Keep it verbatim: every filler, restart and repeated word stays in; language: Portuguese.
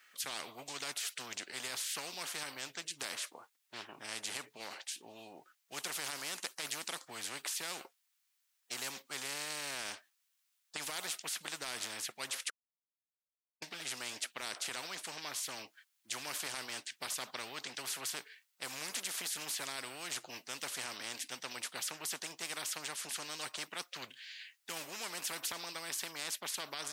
sei lá, o Google Data Studio, ele é só uma ferramenta de dashboard, uhum. né, de reportes. O, outra ferramenta é de outra coisa. O Excel, ele é, ele é tem várias possibilidades, né? Você pode simplesmente para tirar uma informação de uma ferramenta e passar para outra. Então, se você é muito difícil num cenário hoje, com tanta ferramenta, tanta modificação, você tem integração já funcionando ok para tudo. Então, em algum momento, você vai precisar mandar um S M S para sua base